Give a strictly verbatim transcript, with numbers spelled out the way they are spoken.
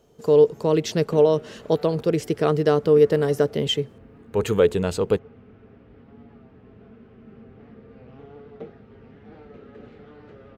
koaličné kolo o tom, ktorý z tých kandidátov je ten najzdatnejší. Počúvajte nás opäť.